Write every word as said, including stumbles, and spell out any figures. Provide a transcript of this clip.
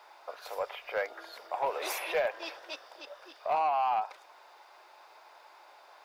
Not so much drinks. Holy shit! Ah!